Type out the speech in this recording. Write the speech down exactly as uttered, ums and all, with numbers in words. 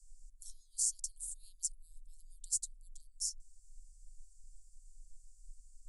The whole was set in a frame, as it were, by the more distant woodlands.